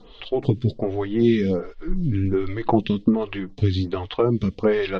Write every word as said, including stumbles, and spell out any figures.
entre autres pour convoyer euh, le mécontentement du président Trump après la